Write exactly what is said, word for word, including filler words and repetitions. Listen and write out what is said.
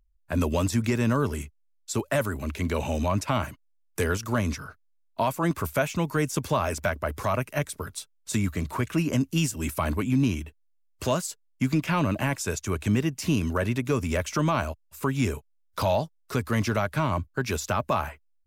and the ones who get in early so everyone can go home on time. There's Grainger, offering professional-grade supplies backed by product experts so you can quickly and easily find what you need. Plus, you can count on access to a committed team ready to go the extra mile for you. Call, click Grainger dot com, or just stop by.